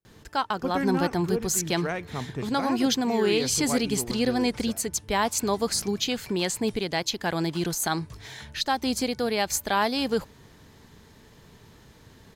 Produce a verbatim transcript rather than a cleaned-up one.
О главном в этом выпуске. В Новом Южном Уэльсе зарегистрированы тридцать пять новых случаев местной передачи коронавируса. Штаты и территории Австралии в их